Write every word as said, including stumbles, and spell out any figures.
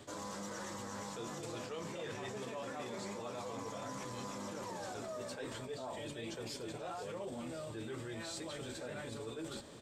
So there's a drum here, and the markings line up on the back. The, the tape from this is being transferred to that one, delivering six foot of tape into the loops.